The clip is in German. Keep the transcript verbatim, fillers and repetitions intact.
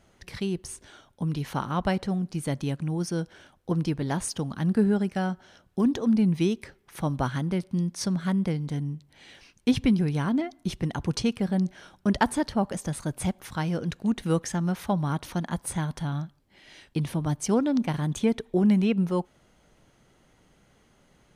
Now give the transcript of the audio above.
Krebs, um die Verarbeitung dieser Diagnose, um die Belastung Angehöriger und um den Weg vom Behandelten zum Handelnden. Ich bin Juliane, ich bin Apothekerin und Azertalk ist das rezeptfreie und gut wirksame Format von Azerta. Informationen garantiert ohne Nebenwirkungen.